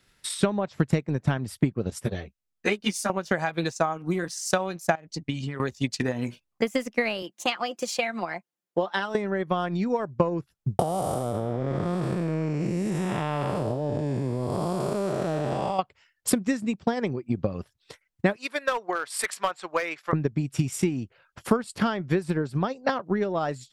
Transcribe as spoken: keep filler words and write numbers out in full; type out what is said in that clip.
so much for taking the time to speak with us today. Thank you so much for having us on. We are so excited to be here with you today. This is great. Can't wait to share more. Well, Allie and Rayvon, you are both... some Disney planning with you both. Now, even though we're six months away from the B T C, first-time visitors might not realize